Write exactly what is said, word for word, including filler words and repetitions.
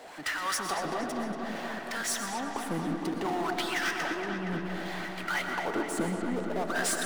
Tausend Roboter, das Smoke verliebte dort die Strom, die beiden Produzenten oberst